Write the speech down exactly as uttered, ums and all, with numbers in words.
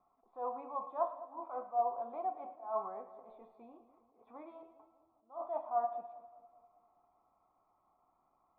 So we will just move our bow a little bit downwards, as you see. It's really not that hard to